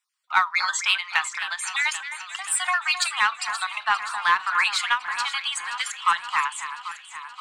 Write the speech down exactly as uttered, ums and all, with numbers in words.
Our real estate investor listeners, consider reaching out to learn about collaboration opportunities with this podcast.